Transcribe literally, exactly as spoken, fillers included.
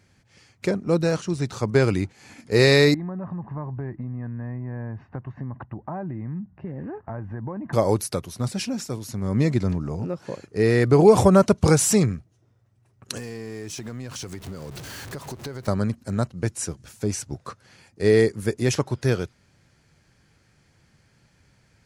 כן, לא יודע איכשהו זה התחבר לי. אם אנחנו כבר בענייני סטטוסים אקטואליים, כן. אז בואי נקרא עוד סטטוס. נעשה שני סטטוסים היום, מי יגיד לנו לא? נכון. ברוח עונת הפרסים, שגם היא עכשווית מאוד. כך כותבת ענת בצר בפייסבוק, ויש לה כותרת.